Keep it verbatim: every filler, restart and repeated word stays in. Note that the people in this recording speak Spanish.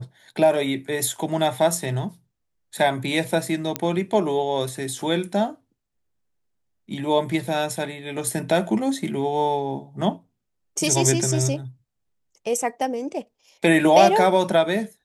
Claro, y es como una fase, ¿no? O sea, empieza siendo pólipo, luego se suelta y luego empiezan a salir los tentáculos y luego, ¿no? Sí, Se sí, sí, convierten sí, sí, en... exactamente. Pero y luego Pero acaba otra vez.